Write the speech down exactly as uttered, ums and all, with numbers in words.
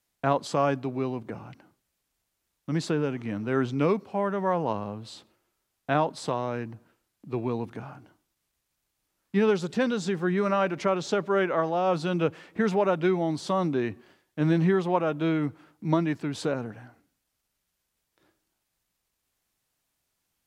outside the will of God. Let me say that again. There is no part of our lives outside the will of God. You know, there's a tendency for you and I to try to separate our lives into, here's what I do on Sunday, and then here's what I do Monday through Saturday.